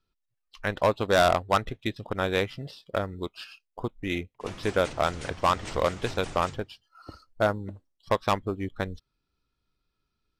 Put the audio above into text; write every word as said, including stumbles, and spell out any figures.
And also there are one-tick desynchronizations, um, which could be considered an advantage or a disadvantage. Um, for example, you can